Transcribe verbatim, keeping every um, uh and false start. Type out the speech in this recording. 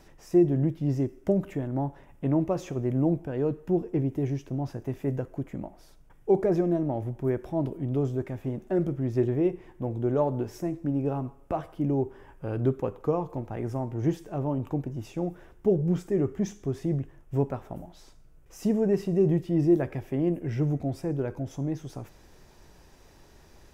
c'est de l'utiliser ponctuellement et non pas sur des longues périodes pour éviter justement cet effet d'accoutumance. Occasionnellement, vous pouvez prendre une dose de caféine un peu plus élevée, donc de l'ordre de cinq milligrammes par kilo de poids de corps, comme par exemple juste avant une compétition, pour booster le plus possible vos performances. Si vous décidez d'utiliser la caféine, je vous conseille de la consommer sous sa